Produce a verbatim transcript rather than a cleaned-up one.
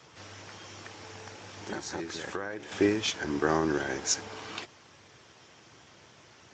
This is fried fish and brown rice.